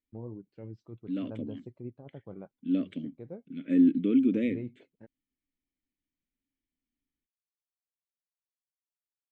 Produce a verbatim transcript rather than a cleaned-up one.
مور وترافيس سكوت لا والكلام ده طبعا السكه دي بتاعتك ولا لا؟ لا مش طبعا كده؟ لا ال- دول طب جداد دريك